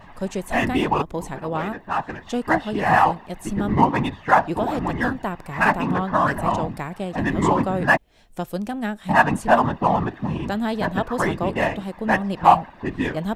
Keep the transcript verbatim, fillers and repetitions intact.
拒絕參加任何普查嘅話，最高可以罰款一千蚊。如果係特登答假嘅答案嚟製造假嘅人口數據，罰款金額係五千蚊。但係人口普查局亦都係官網列明，人口